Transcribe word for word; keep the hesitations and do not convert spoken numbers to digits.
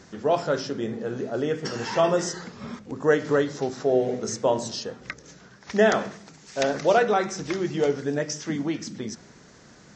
Bracha should be an aliyah for the neshamas. We're great grateful for the sponsorship. Now, uh, what I'd like to do with you over the next three weeks, please.